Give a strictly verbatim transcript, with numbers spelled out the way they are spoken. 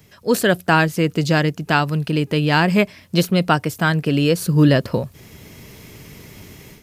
उस रफ्तार से तिजारती ताउन के लिए तैयार है जिसमें पाकिस्तान के लिए सहूलत हो।